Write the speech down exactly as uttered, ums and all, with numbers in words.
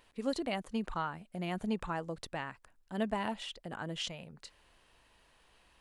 He looked at Anthony Pye, and Anthony Pye looked back, unabashed and unashamed.